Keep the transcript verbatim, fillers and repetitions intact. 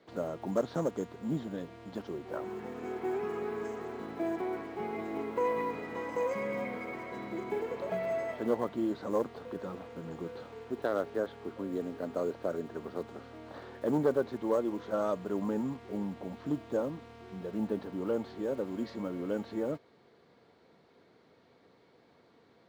de conversa amb aquest missioner jesuïta. Señor Joaquín Salort, ¿qué tal? Benvingut. Muchas gracias, pues muy bien, encantado de estar entre vosotros. Hem intentat situar, dibuixar breument un conflicte de vint anys de violència, de duríssima violència,